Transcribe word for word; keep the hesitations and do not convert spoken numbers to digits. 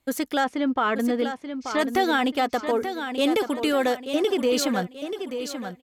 music ക്ലാസ്സിലും പാടുന്നതിൽ ശ്രദ്ധ കാണിക്കാത്തപ്പോൾ എന്റെ കുട്ടിയോട് എനിക്ക് ദേഷ്യം വന്നു എനിക്ക് ദേഷ്യം വന്നു